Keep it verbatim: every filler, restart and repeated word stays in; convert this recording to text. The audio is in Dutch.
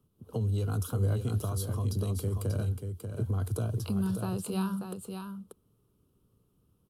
Om hier aan te gaan werken in plaats van gewoon te denken, ik, uh, ik, uh, ik maak het uit. Ik maak het uit, ja.